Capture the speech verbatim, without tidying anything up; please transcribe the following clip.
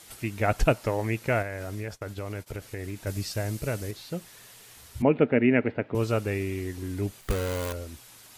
figata atomica, è la mia stagione preferita di sempre adesso. Molto carina questa cosa dei loop eh,